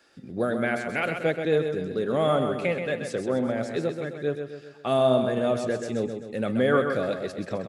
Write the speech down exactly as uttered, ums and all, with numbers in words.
wearing masks are not effective. Then later on, we recanted that and said wearing masks is effective. Um, and obviously that's, you know, in America, it's become